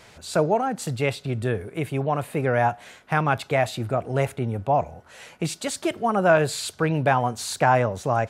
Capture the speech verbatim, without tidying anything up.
So what I'd suggest you do if you want to figure out how much gas you've got left in your bottle is just get one of those spring balance scales like